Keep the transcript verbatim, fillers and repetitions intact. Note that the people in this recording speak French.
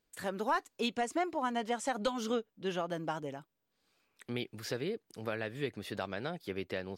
extrême droite, et il passe même pour un adversaire dangereux de Jordan Bardella. Mais vous savez, on l'a vu avec M. Darmanin, qui avait été annoncé